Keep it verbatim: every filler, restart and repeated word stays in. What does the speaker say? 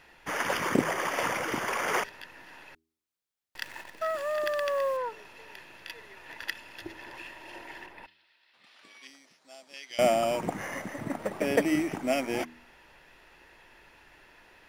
Feliz navegar, feliz navegar.